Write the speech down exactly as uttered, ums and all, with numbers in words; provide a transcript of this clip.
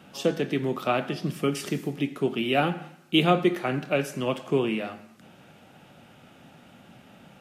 Hauptstadt der Demokratischen Volksrepublik Korea, eher bekannt als Nordkorea.